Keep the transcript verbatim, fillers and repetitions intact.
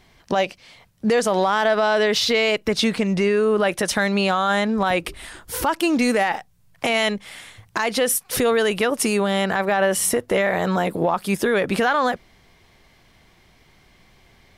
Like, there's a lot of other shit that you can do, like, to turn me on. Like, fucking do that. And I just feel really guilty when I've got to sit there and, like, walk you through it because I don't let